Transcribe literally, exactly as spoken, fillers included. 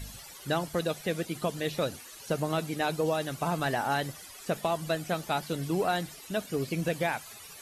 ng Productivity Commission sa mga ginagawa ng pamahalaan sa pambansang kasunduan na Closing the Gap.